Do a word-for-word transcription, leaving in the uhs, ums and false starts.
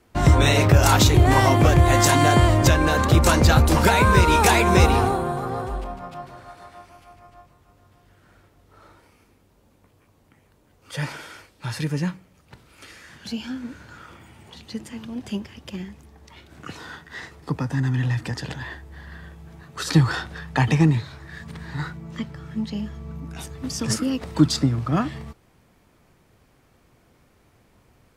मैं एक आशिक, मोहब्बत है जन्नत, जन्नत की बन जा तू गाइड मेरी, गाइड मेरी। चल बांसुरी बजा। Rihan, I don't think I can. को पता है ना मेरी लाइफ क्या चल रहा है, कुछ नहीं होगा, काटेगा नहीं। I can't, Rehan. I'm sorry. कुछ नहीं होगा।